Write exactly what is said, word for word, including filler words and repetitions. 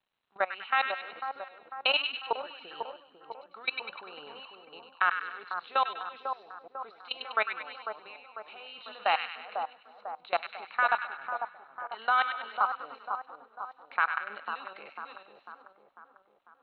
Ray Hammond, age fourteen, Green Queen, Iris Jones, Christina Reynolds, Paige Levesque, Jessica Callahan, Eliza Sutton, Catherine Lucas.